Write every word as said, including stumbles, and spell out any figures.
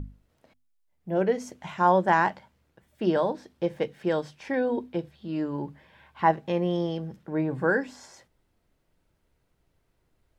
Notice how that feels, if it feels true, if you have any reverse